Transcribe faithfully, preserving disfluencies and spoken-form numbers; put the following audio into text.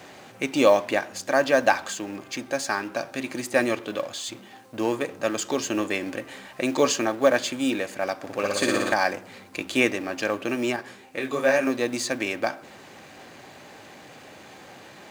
Etiopia, strage ad Aksum, città santa per i cristiani ortodossi, dove dallo scorso novembre è in corso una guerra civile fra la popolazione locale, che chiede maggiore autonomia, e il governo di Addis Abeba,